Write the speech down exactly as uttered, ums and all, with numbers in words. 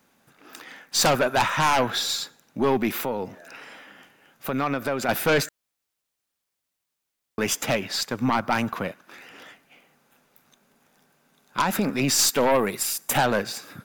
so that the house will be full. For none of those I first this taste of my banquet. I think these stories tell us